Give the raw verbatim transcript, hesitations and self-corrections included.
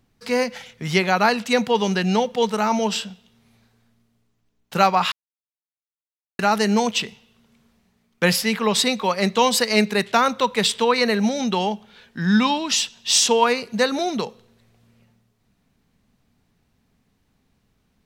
que llegará el tiempo donde no podremos trabajar, será de noche. Versículo cinco. Entonces, entre tanto que estoy en el mundo, luz soy del mundo.